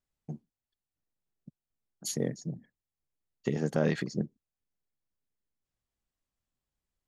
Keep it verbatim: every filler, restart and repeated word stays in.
Sí, sí, sí, eso está difícil.